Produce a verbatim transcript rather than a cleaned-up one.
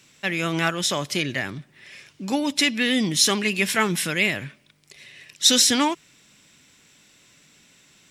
lärjungar och sa till dem: gå till byn som ligger framför er. Så snart